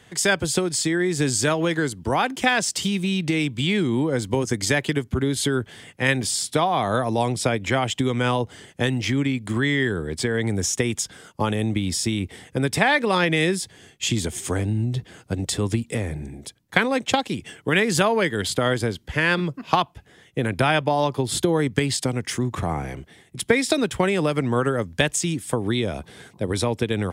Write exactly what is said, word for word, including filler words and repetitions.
Next episode series is Zellweger's broadcast T V debut as both executive producer and star alongside Josh Duhamel and Judy Greer. It's airing in the States on N B C. And the tagline is, "She's a friend until the end." Kind of like Chucky. Renee Zellweger stars as Pam Hupp in a diabolical story based on a true crime. It's based on the twenty eleven murder of Betsy Faria that resulted in her